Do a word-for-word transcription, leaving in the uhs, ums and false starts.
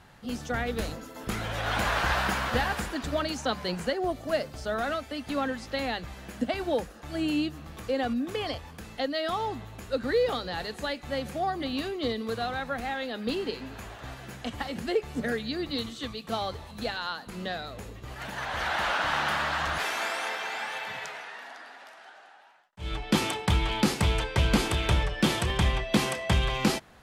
He's driving. That's the twenty-somethings. They will quit, sir. I don't think you understand. They will leave in a minute, and they all agree on that. It's like they formed a union without ever having a meeting. And I think their union should be called Yeah, No.